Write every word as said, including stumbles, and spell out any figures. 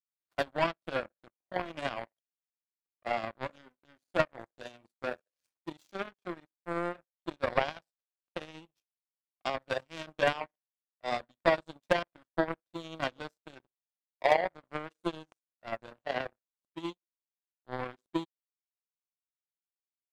I want to, to point out, uh, well, there's, there's several things, but be sure to refer to the last page of the handout, uh, because in chapter fourteen I listed all the verses uh, that have speak or speak